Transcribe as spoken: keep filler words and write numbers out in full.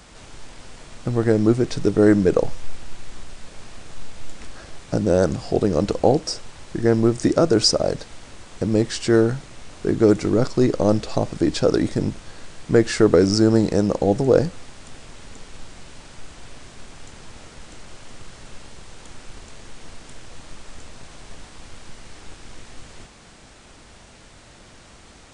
and we're going to move it to the very middle. And then holding onto Alt, you're going to move the other side and make sure they go directly on top of each other. You can make sure by zooming in all the way.